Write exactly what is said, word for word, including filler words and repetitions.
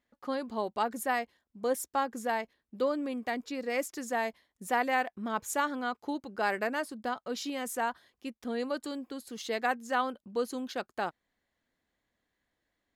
खंय भोंवपाक जाय, बसपाक जाय, दोन मिनटांची रेस्ट जाय जाल्यार म्हापसा हांगा खूब गार्डनां सुद्दां अशीं आसा की थंय वचून तूं सुशेगाद जावन बसूंक शकता.